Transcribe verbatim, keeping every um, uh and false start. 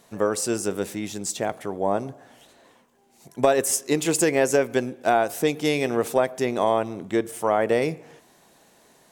verses of Ephesians chapter one. But it's interesting, as I've been uh, thinking and reflecting on Good Friday,